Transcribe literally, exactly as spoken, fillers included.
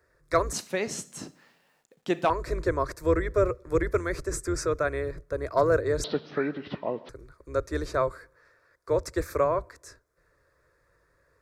ganz fest Gedanken gemacht, worüber, worüber möchtest du so deine, deine allererste Predigt halten? Und natürlich auch Gott gefragt,